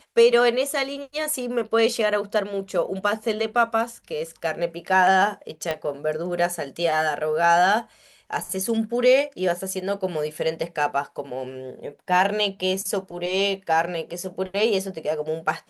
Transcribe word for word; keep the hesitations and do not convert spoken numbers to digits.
Pero en esa línea sí me puede llegar a gustar mucho un pastel de papas, que es carne picada, hecha con verdura, salteada, rogada. Haces un puré y vas haciendo como diferentes capas, como mm, carne, queso, puré, carne, queso, puré, y eso te queda como un pastel